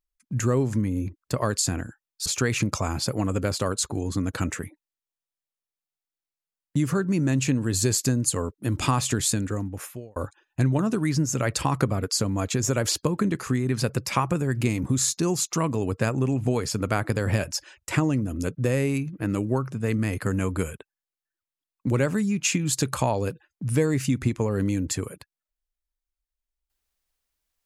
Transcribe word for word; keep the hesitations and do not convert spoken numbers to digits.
drove me to Art Center, illustration class at one of the best art schools in the country. You've heard me mention resistance or imposter syndrome before, and one of the reasons that I talk about it so much is that I've spoken to creatives at the top of their game who still struggle with that little voice in the back of their heads, telling them that they and the work that they make are no good. Whatever you choose to call it, very few people are immune to it.